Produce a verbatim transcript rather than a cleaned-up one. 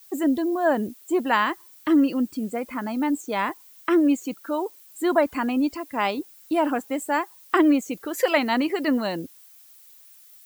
गोजोनदोंमोन जेब्ला आंनि उनथिंजाय थानाय मानसिया आंनि सीटखौ जोबाय थानायनि थाखाय एयार हस्टेसआ आंनि सीटखौ सोलायनानै होदोंमोन।